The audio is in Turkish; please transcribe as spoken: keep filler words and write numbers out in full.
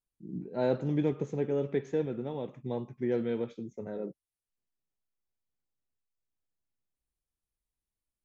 Hayatının bir noktasına kadar pek sevmedin ama artık mantıklı gelmeye başladı sana herhalde.